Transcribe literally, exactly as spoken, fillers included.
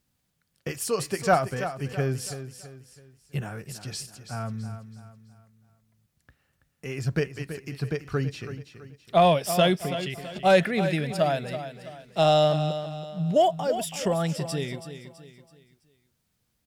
it sort of sticks out a bit because, you know, it's just um, it's a bit it, it's a bit preachy. Oh, it's so preachy. I agree with you entirely. Um, what I was trying to do